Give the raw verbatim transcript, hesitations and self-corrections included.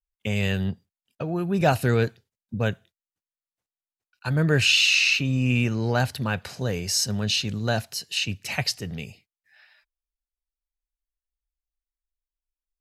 and we, we got through it, but I remember she left my place, and when she left, she texted me.